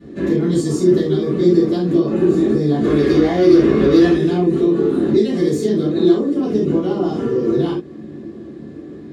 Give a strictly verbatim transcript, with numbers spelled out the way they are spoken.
que no necesita y no depende tanto de la colectividad aérea porque vienen en auto, viene creciendo. En la última temporada de verano